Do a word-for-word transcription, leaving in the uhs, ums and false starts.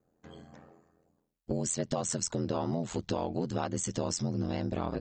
U Svetosavskom domu u Futogu dvadeset osmog novembra ove